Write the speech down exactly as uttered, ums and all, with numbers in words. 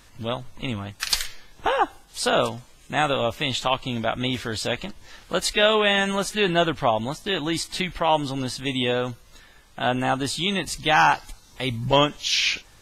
well, anyway. Ah, so, now that I've finished talking about me for a second, let's go and let's do another problem. Let's do at least two problems on this video. Uh, now, this unit's got a bunch